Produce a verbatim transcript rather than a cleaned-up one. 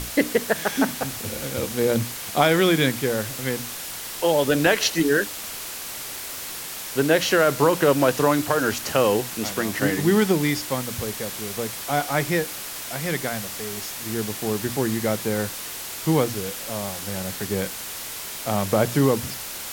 Oh, man. I really didn't care. I mean... Oh, the next year... The next year I broke up my throwing partner's toe in spring training. We, we were the least fun to play catch with. Like, I, I hit I hit a guy in the face the year before, before you got there. Who was it? Oh, man, I forget. Um, but I threw a